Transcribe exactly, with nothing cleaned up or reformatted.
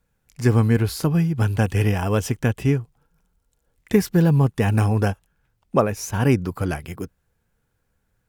जब मेरो सबैभन्दा धेरै आवश्यकता थियो, त्यसबेला म त्यहाँ नहुँदा मलाई साह्रै दुःख लागेको।